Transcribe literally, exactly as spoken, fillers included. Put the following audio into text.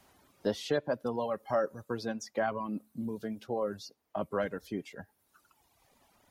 The ship at the lower part represents Gabon moving towards a brighter future.